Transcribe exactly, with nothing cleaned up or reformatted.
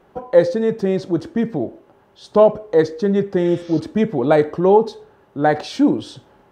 exchanging things with people. Stop exchanging things with people, like clothes, like shoes.